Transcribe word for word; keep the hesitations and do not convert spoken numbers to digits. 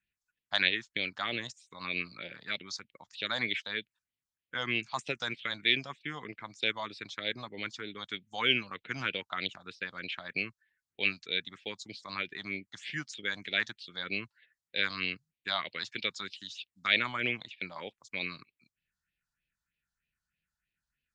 keiner hilft mir und gar nichts, sondern, äh, ja, du bist halt auf dich alleine gestellt. Ähm, hast halt deinen freien Willen dafür und kannst selber alles entscheiden, aber manche Leute wollen oder können halt auch gar nicht alles selber entscheiden und, äh, die bevorzugen es dann halt eben, geführt zu werden, geleitet zu werden. Ähm, ja, aber ich bin tatsächlich deiner Meinung. Ich finde auch, dass man